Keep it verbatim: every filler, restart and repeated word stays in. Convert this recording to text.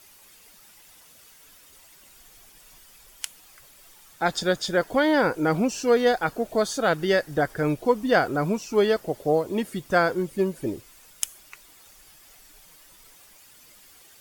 Akyerɛkyerɛ kwan a n'ahosuo yɛ akokɔ sradeɛ da kanko bi a n'ahosuo yɛ kɔkɔɔ ne fitaa mfimfini.